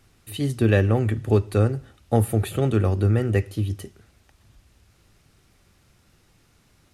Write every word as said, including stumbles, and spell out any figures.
Fils de la langue bretonne en fonction de leur domaine d'activité.